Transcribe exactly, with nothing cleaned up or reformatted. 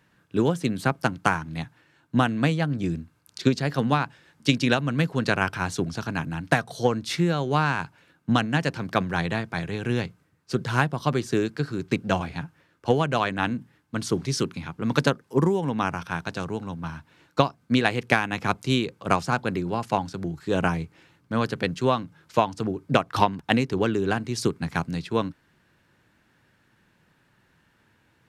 หรือว่าสินทรัพย์ต่างๆเนี่ยมันไม่ยั่งยืนคือใช้คำว่าจริงๆแล้วมันไม่ควรจะราคาสูงสักขนาดนั้นแต่คนเชื่อว่ามันน่าจะทำกำไรได้ไปเรื่อยๆสุดท้ายพอเข้าไปซื้อก็คือติดดอยฮะเพราะว่าดอยนั้นมันสูงที่สุดไงครับแล้วมันก็จะร่วงลงมาราคาก็จะร่วงลงมาก็มีหลายเหตุการณ์นะครับที่เราทราบกันดีว่าฟองสบู่คืออะไรไม่ว่าจะเป็นช่วงฟองสบู่ .com อันนี้ถือว่าลือลั่นที่สุดนะครับในช่วง